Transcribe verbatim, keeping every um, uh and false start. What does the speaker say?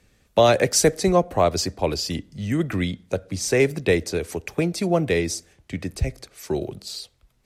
By accepting our privacy policy, you agree that we save the data for twenty-one days to detect frauds.